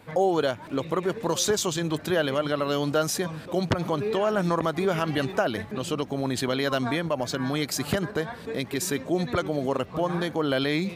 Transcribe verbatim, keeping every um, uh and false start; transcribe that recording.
obras, los propios procesos industriales, valga la redundancia, cumplan con todas las normativas ambientales. Nosotros como municipalidad también vamos a ser muy exigentes en que se cumpla como corresponde con la ley